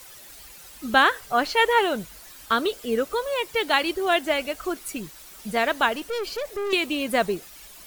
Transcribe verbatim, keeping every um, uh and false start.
বাহ, অসাধারণ! আমি এরকমই একটা গাড়ি ধোয়ার জায়গা খুঁজছি যারা বাড়িতে এসে ধুইয়ে দিয়ে যাবে।